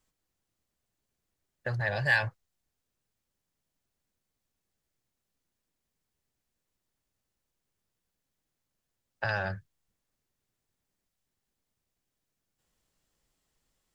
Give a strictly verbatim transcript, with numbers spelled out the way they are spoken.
Trong thầy bảo sao? À,